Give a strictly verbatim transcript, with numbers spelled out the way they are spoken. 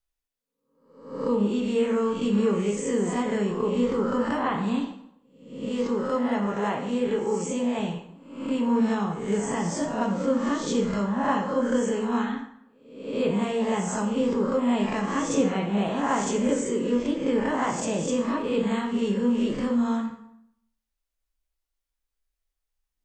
Cùng eViero tìm hiểu lịch sử ra đời của bia thủ công các bạn nhé. Bia thủ công là một loại bia được ủ riêng lẻ, quy mô nhỏ, được sản xuất bằng phương pháp truyền thống và không cơ giới hóa. Hiện nay, làn sóng bia thủ công này càng phát triển mạnh mẽ và chiếm được sự yêu thích từ các bạn trẻ trên khắp Việt Nam vì hương vị thơm ngon.